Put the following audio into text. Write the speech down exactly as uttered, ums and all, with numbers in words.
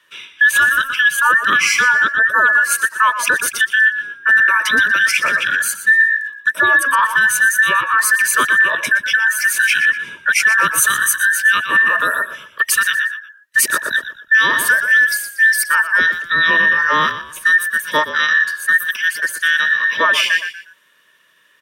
This is the piece that is shown in the purpose the crop starts ticking and the batting debate starts. The Crown's office is the opposite side of Montana Jazz decision, which pronounces as yet another accident. The author is discovered in the since this moment, since the case is still in question.